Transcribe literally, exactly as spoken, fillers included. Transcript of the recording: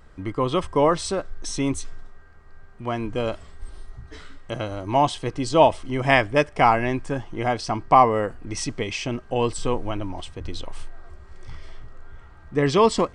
because of course uh, since when the uh, MOSFET is off you have that current, uh, you have some power dissipation also when the MOSFET is off. There's also